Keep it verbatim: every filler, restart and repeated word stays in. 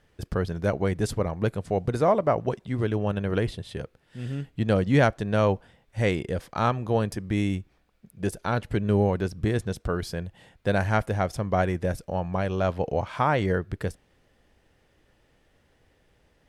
this person is that way. This is what I'm looking for. But it's all about what you really want in a relationship. Mm-hmm. You know, you have to know, hey, if I'm going to be this entrepreneur or this business person, then I have to have somebody that's on my level or higher, because